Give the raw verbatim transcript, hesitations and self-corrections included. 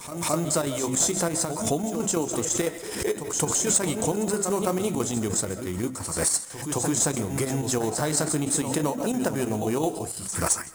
犯罪抑止対策本部長として特殊詐欺根絶のためにご尽力されている方です。特殊詐欺の現状、対策についてのインタビューの模様をお聞きください。